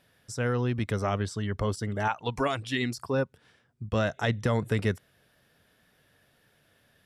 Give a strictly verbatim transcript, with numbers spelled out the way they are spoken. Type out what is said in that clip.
necessarily, because obviously you're posting that LeBron James clip, but I don't think it's